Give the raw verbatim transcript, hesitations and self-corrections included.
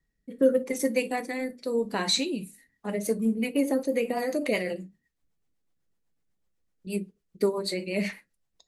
प्रवृत्ति से देखा जाए तो काशी, और ऐसे घूमने के हिसाब से देखा जाए तो केरल। ये दो जगह।